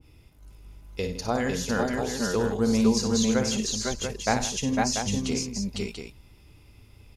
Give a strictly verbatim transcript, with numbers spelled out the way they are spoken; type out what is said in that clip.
Entire, Entire circle still remains on stretches, stretches, bastions, bastions and gate.